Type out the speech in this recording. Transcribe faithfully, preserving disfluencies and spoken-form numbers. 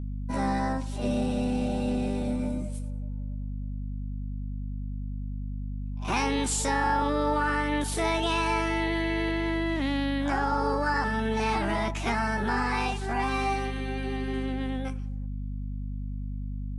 The fifth, and so once again, no America, my friend.